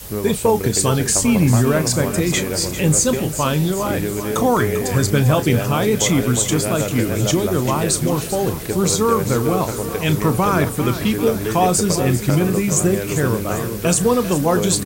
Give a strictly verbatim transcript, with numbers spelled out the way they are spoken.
They focus on exceeding your expectations and simplifying your life. Corient has been helping high achievers just like you enjoy their lives more fully, preserve their wealth, and provide for the people, causes, and communities they care about. As one of the largest